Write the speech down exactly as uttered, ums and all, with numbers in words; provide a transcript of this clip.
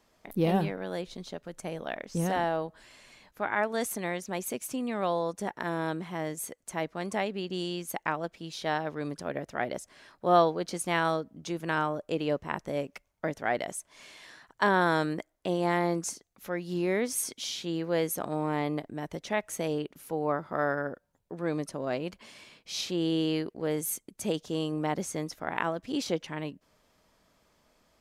yeah. in your relationship with Taylor. Yeah. So for our listeners, my sixteen-year-old um, has type one diabetes, alopecia, rheumatoid arthritis, well, which is now juvenile idiopathic arthritis. Um, and for years, she was on methotrexate for her rheumatoid. She was taking medicines for alopecia, trying to